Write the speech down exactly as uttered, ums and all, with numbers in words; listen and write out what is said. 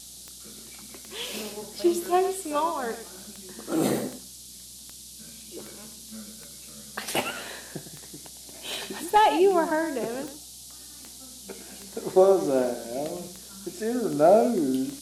She's so smart. Was that you or her, Devin? What was that, Alan? It's in her nose.